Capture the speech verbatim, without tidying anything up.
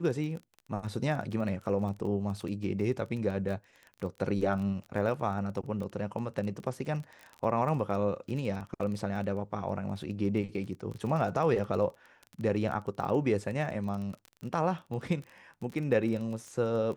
juga sih. Maksudnya gimana ya, kalau masuk masuk I G D tapi nggak ada dokter yang relevan ataupun dokter yang kompeten, itu pasti kan orang-orang bakal ini ya, kalau misalnya ada apa-apa orang yang masuk I G D kayak gitu. Cuma nggak tahu ya, kalau dari yang aku tahu biasanya emang entahlah, mungkin mungkin dari yang se